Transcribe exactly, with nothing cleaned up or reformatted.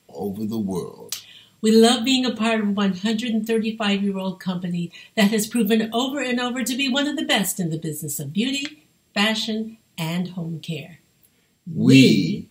over the world. We love being a part of a one hundred thirty-five-year-old company that has proven over and over to be one of the best in the business of beauty, fashion, and home care. We